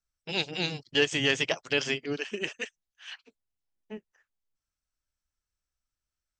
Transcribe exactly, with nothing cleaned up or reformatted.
Mhm mhm. Iya sih iya sih, Kak, bener sih, bener.